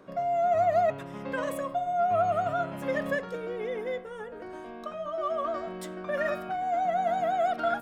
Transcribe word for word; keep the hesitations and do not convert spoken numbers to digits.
Das uns wird vergeben. Gott